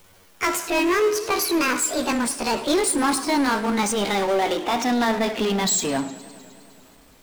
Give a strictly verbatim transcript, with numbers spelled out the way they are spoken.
Els pronoms personals i demostratius mostren algunes irregularitats en la declinació.